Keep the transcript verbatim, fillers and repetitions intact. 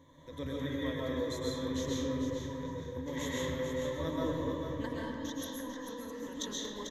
который принимает рост большой мощный.